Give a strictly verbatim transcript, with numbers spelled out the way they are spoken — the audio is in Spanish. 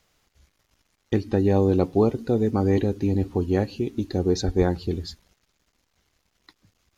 El tallado de la puerta de madera tiene follaje y cabezas de ángeles.